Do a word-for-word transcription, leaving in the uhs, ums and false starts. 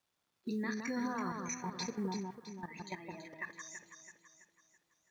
Il marquera un tournant dans la carrière de l'artiste.